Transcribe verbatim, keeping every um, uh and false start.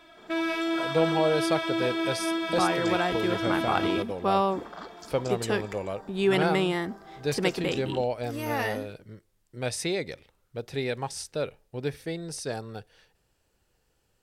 De har sagt att det är ett estimate på ungefär femhundra dollar. Well, femhundra miljoner dollar. You and a man det ska tydligen vara en yeah. med segel. Med tre master. Och det finns en